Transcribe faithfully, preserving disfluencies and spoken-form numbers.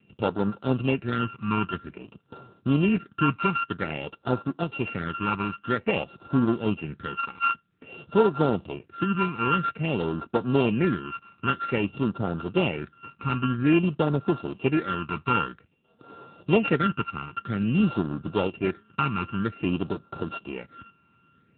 problem and make life more difficult. We need to adjust the guard as the exercise levels drop off through the aging process. For example, feeding less calories but more meals, let's say three times a day, can be really beneficial to the older dog. Loss of appetite can usually be dealt with by making the food a bit tastier.